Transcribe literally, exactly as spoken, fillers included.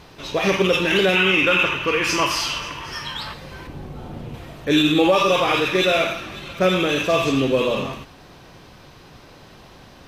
واحنا كنا بنعملها لمين؟ ده انت كنت رئيس مصر. المبادرة بعد كده تم إيقاف المبادرة.